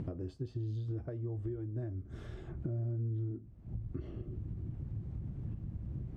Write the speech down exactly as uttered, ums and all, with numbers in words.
about this. This is how you're viewing them. And